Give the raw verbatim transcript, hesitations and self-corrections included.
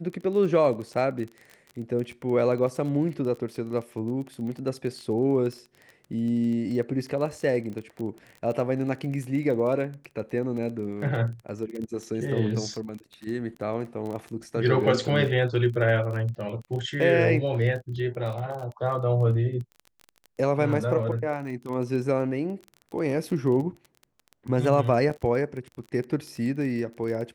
do que pelos jogos, sabe? Então, tipo, ela gosta muito da torcida da Fluxo, muito das pessoas, e, e é por isso que ela segue. Então, tipo, ela tava indo na Kings League agora, que tá tendo, né? Do, Aham. as organizações Que estão isso. formando time e tal, então a Fluxo tá Virou jogando quase que um também. evento ali pra ela, né? Então, ela curte o É, momento de ir pra lá, tal, dar um rolê. ela vai Ah, mais da pra hora. apoiar, né? Então, às vezes, ela nem conhece o jogo, mas ela Uhum. vai e apoia pra, tipo, ter torcida e apoiar, tipo,